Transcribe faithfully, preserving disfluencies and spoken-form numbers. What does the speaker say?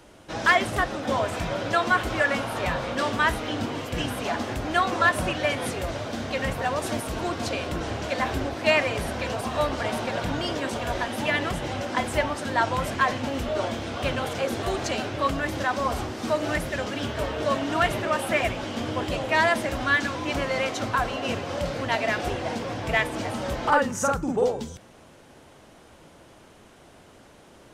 Alza tu voz, no más violencia, no más injusticia, no más silencio. Que nuestra voz se escuche, que las mujeres, que los hombres, que los niños, que los ancianos alcemos la voz al mundo, que nos escuchen con nuestra voz, con nuestro grito, con nuestro hacer, porque cada ser humano tiene derecho a vivir una gran vida. Gracias. Alza tu voz.